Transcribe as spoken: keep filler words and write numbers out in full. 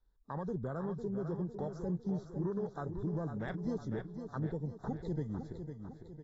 আমাদের বেড়ানোর জন্য যখন কক্স অ্যান্ড কিংস পুরনো আর ভুলভাল ম্যাপ দিয়েছিল, আমি তখন খুব খেপে গিয়েছি।